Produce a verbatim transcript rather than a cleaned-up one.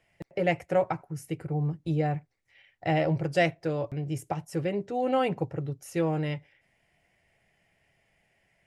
Electro Acoustic Room Here. È un progetto di Spazio ventuno in coproduzione